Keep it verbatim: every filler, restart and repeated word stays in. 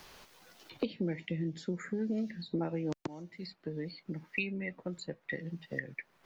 Ich möchte hinzufügen, dass Mario Montis Bericht noch viel mehr Konzepte enthält.